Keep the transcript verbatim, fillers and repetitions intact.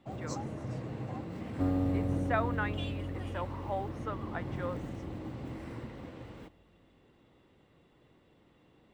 Just, it's so nineties, it's so wholesome, I just